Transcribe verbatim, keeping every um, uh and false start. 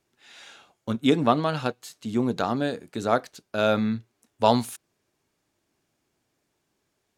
Und irgendwann mal hat die junge Dame gesagt, ähm, warum